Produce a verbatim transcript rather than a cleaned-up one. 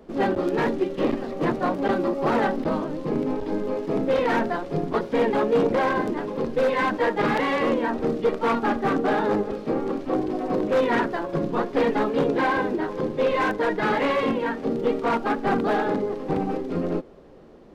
Dando nas pequenas, me assaltando corações. Pirata, você não me engana, pirata da areia de Copacabana. Pirata, você não me engana, pirata da areia de Copacabana.